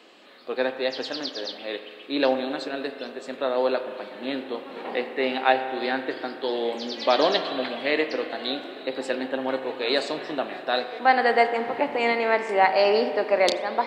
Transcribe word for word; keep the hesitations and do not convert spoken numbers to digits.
porque es la actividad especialmente de mujeres. Y la Unión Nacional de Estudiantes siempre ha dado el acompañamiento este, a estudiantes, tanto varones como mujeres, pero también especialmente a las mujeres, porque ellas son fundamentales. Bueno, desde el tiempo que estoy en la universidad he visto que realizan bastante